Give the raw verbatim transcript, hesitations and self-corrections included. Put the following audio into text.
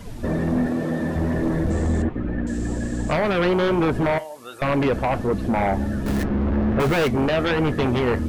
I want to rename this mall the Zombie Apocalypse Mall. There's like never anything here.